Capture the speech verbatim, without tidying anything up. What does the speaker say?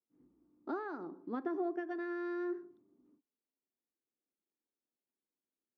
ああ、また放課かな。